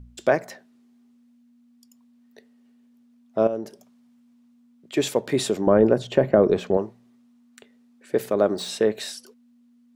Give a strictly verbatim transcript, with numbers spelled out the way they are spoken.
inspect, and just for peace of mind, let's check out this one, fifth, eleventh, sixth,